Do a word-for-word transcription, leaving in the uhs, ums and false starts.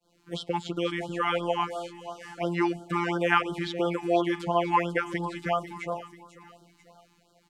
responsibility for your own life, and you'll burn out if you spend all your time worrying about things you can't control.